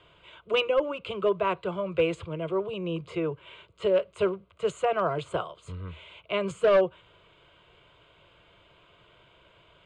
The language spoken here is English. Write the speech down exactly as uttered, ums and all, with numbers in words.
We know we can go back to home base whenever we need to, to, to, to center ourselves. Mm-hmm. And so